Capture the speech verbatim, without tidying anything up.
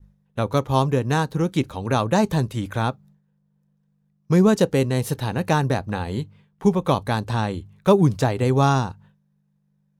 เราก็พร้อมเดินหน้าธุรกิจของเราได้ทันทีครับไม่ว่าจะเป็นในสถานการณ์แบบไหนผู้ประกอบการไทยก็อุ่นใจได้ว่า